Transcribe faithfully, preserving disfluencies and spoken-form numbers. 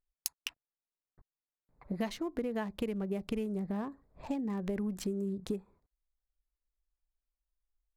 Gacumbĩrĩ ga kĩrĩma gĩa Kĩrĩnyaga hena therũji nyingĩ